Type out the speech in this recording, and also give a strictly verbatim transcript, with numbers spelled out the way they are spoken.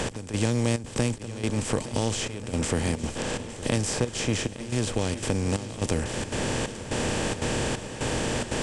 Then the young man thanked the maiden for all she had done for him, and said she should be his wife and none other.